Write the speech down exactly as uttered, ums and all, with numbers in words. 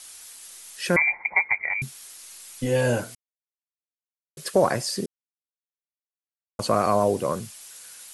Show. Yeah. Twice. I was like, oh, hold on.